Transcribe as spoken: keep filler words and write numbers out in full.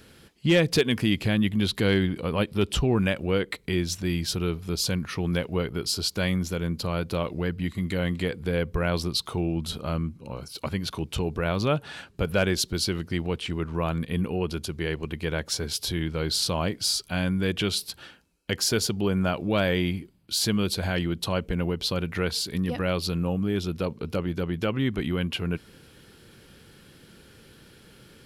Yeah, technically you can. You can just go, like the Tor network is the sort of the central network that sustains that entire dark web. You can go and get their browser that's called, um, I think it's called Tor browser, but that is specifically what you would run in order to be able to get access to those sites. And they're just accessible in that way, similar to how you would type in a website address in your yep. browser normally as a, a www, but you enter an